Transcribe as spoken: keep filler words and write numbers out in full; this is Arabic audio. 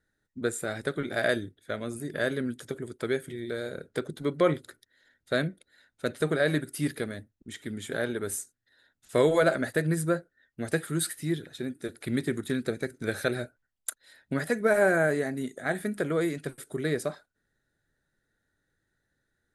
بس هتاكل اقل، فاهم قصدي؟ اقل من اللي انت تاكله في الطبيعي في ال- انت كنت بتبلك، فاهم؟ فانت تاكل اقل بكتير كمان، مش ك- مش اقل بس. فهو لا، محتاج نسبة، ومحتاج فلوس كتير عشان انت كمية البروتين اللي انت محتاج تدخلها. ومحتاج بقى، يعني عارف انت اللي هو ايه، انت في كلية صح؟